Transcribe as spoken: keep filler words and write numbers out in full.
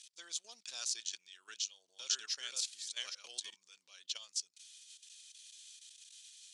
There is one passage in the original better transfused by Oldham than by Johnson.